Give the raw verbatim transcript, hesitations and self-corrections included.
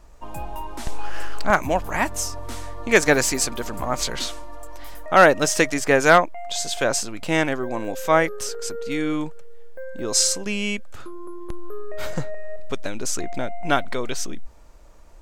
Ah, more rats? You guys gotta see some different monsters. Alright, let's take these guys out just as fast as we can. Everyone will fight, except you. You'll sleep. Put them to sleep, not, not go to sleep.